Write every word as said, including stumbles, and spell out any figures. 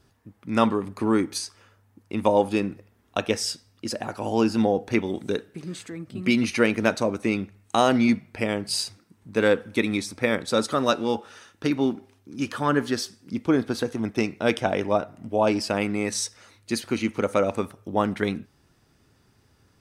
number of groups involved in, I guess, is it alcoholism or people that binge drinking, binge drink and that type of thing, are new parents that are getting used to parents. So it's kind of like, well, people, you kind of just, you put it in perspective and think, okay, like, why are you saying this? Just because you've put a photo up of one drink.